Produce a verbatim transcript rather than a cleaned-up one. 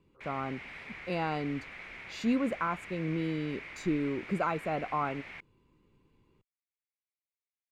on, and she was asking me to, because I said on